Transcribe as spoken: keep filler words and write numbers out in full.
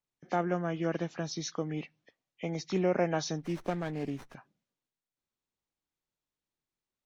Retablo mayor de Francisco Mir, en estilo renacentista manierista.